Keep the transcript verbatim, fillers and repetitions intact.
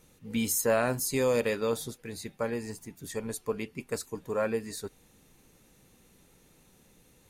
Bizancio heredó sus principales instituciones políticas, culturales y sociales.